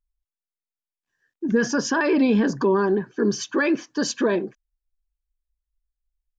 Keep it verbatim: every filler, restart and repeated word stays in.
The society has gone from strength to strength.